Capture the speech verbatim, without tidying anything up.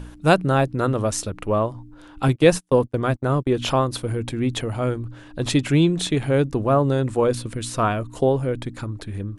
That night none of us slept well. Our guest thought there might now be a chance for her to reach her home, and she dreamed she heard the well-known voice of her sire call her to come to him.